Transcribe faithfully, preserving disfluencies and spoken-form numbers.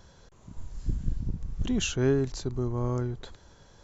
пришельцы бывают.